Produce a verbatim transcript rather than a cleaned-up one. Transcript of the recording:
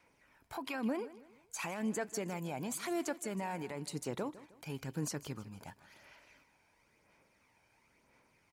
폭염은 자연적 재난이 아닌 사회적 재난이란 주제로 데이터 분석해봅니다.